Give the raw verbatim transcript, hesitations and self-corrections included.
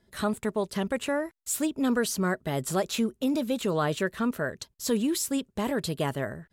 Comfortable temperature? Sleep Number Smart Beds let you individualize your comfort so you sleep better together.